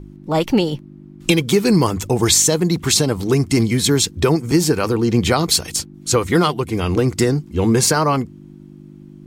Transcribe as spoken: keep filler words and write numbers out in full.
like me. In a given month, over seventy percent of LinkedIn users don't visit other leading job sites. So if you're not looking on LinkedIn, you'll miss out on